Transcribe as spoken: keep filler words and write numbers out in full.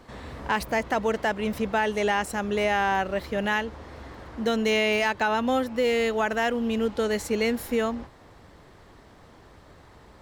hasta esta puerta principal de la Asamblea Regional, donde acabamos de guardar un minuto de silencio